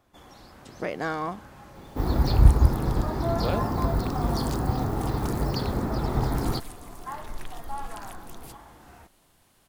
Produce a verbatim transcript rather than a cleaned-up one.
right now. What?